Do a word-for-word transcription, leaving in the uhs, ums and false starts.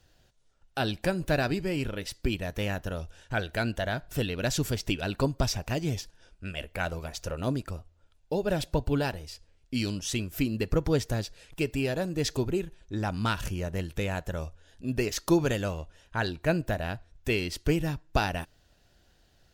Alcántara vive y respira teatro. Alcántara celebra su festival con pasacalles, mercado gastronómico, obras populares y un sinfín de propuestas que te harán descubrir la magia del teatro. ¡Descúbrelo! Alcántara te espera para...